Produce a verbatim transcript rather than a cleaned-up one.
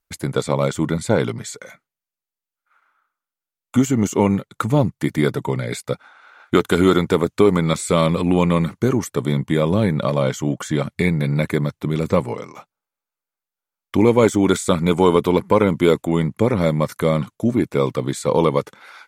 viestintäsalaisuuden säilymiseen. Kysymys on kvanttitietokoneista, jotka hyödyntävät toiminnassaan luonnon perustavimpia lainalaisuuksia ennen näkemättömillä tavoilla. Tulevaisuudessa ne voivat olla parempia kuin parhaimmatkaan kuviteltavissa olevat